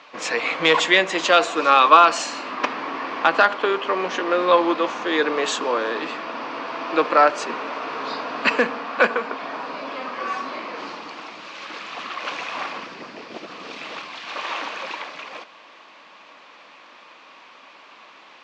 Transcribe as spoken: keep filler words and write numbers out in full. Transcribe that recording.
mieć więcej czasu na was. A tak to jutro musimy znowu do firmy swojej, do pracy.